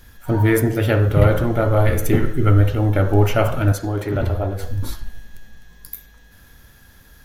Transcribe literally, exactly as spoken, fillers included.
Von wesentlicher Bedeutung dabei ist die Übermittlung der Botschaft eines Multilateralismus.